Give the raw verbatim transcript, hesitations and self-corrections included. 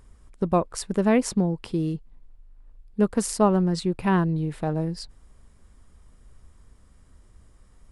The box with a very small key. Look as solemn as you can, you fellows.